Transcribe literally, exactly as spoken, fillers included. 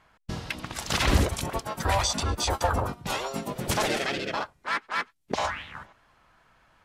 Flash teacher.